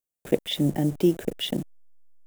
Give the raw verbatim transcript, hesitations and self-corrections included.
encryption and decryption.